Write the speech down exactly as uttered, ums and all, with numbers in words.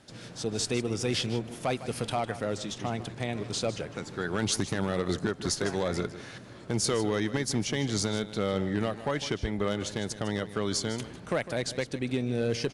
So the stabilization will fight the photographer as he's trying to pan with the subject. That's great. Wrench the camera out of his grip to stabilize it. And so uh, you've made some changes in it. Uh, you're not quite shipping, but I understand it's coming up fairly soon? Correct. I expect to begin uh, shipping